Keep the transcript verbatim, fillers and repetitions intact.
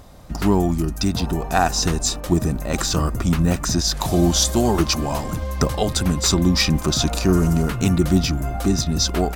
Grow your digital assets with an X R P Nexus Cold Storage Wallet, the ultimate solution for securing your individual, business, or